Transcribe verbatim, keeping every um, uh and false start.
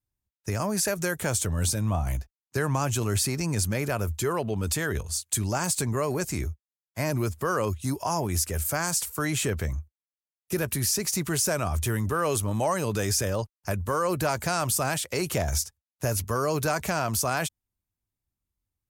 They always have their customers in mind. Their modular seating is made out of durable materials to last and grow with you. And with Burrow, you always get fast, free shipping. Get up to sixty percent off during Burrow's Memorial Day sale at burrow dot com slash A C A S T. That's burrow dot com slash